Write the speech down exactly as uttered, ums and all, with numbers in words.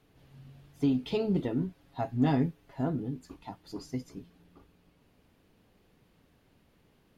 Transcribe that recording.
The kingdom had no permanent capital city.